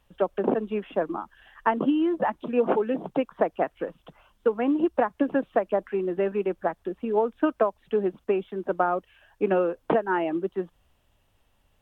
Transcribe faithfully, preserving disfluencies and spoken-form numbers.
Doctor Sanjeev Sharma, and he is actually a holistic psychiatrist. So when he practices psychiatry in his everyday practice, he also talks to his patients about, you know, pranayam, which is